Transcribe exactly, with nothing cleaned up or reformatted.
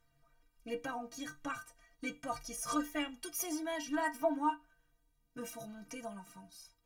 Les parents qui repartent, les portes qui se referment, toutes ces images-là devant moi me font remonter dans l'enfance.